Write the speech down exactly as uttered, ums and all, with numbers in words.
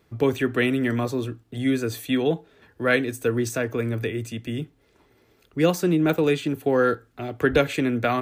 both your brain and your muscles use as fuel, right? It's the recycling of the A T P. We also need methylation for uh, production and balance